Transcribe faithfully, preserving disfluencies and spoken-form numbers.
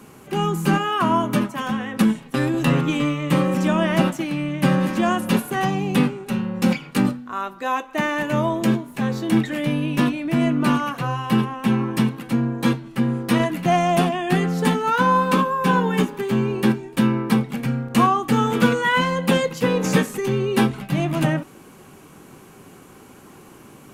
I've got that old-fashioned dream in my heart, and there it shall always be. Although the land may change to sea, it will never